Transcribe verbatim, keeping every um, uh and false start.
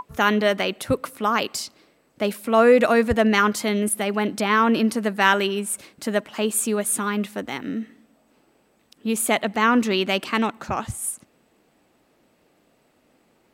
thunder, they took flight. They flowed over the mountains. They went down into the valleys to the place you assigned for them. You set a boundary they cannot cross.